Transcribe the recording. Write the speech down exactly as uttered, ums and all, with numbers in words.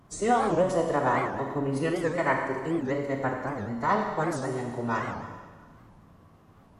En grups de treball o comissions de caràcter interdepartamental quan se li encomana.